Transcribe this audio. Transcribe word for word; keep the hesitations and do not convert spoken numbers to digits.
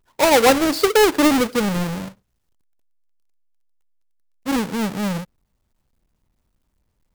어, 완전 시골 그런 느낌이에요. 응, 응, 응.